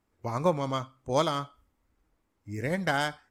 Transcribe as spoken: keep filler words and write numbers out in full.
வாங்க மாமா போலாம். இரேண்டா